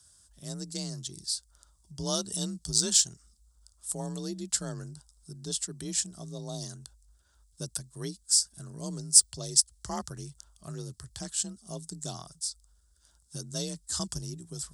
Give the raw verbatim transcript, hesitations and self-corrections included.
and the Ganges. Blood and position formerly determined the distribution of the land, that the Greeks and Romans placed property under the protection of the gods, that they accompanied with